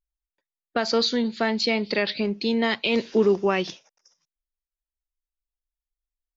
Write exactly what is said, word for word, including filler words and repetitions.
Pasó su infancia entre Argentina en Uruguay.